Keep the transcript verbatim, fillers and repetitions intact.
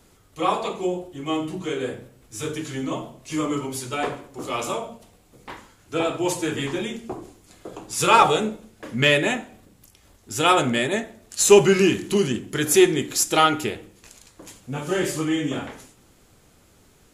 Prav tako imam tukaj zateklino, ki vam jo bom sedaj pokazal, da boste vedeli, zraven mene, zraven mene so bili tudi predsednik stranke Naprej Slovenija